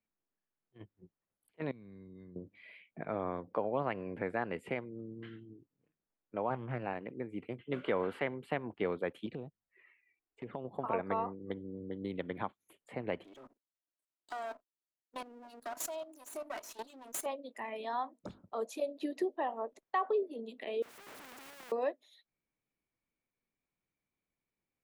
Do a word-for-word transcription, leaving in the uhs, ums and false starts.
Ừ. Thế là ờ, cậu có dành thời gian để xem nấu ăn hay là những cái gì thế? Nhưng kiểu xem xem một kiểu giải trí thôi ấy. Chứ không không phải có là có mình mình mình nhìn để mình học, xem giải trí thôi. Ờ, mình mình có xem thì xem giải trí thì mình xem những cái ờ, ở trên YouTube hoặc là TikTok ấy thì những cái ấy.